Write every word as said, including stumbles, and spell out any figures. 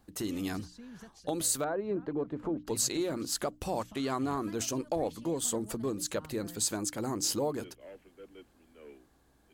tidningen. Om Sverige inte går till fotbolls-E M ska party Janne Andersson avgå som förbundskapten för svenska landslaget.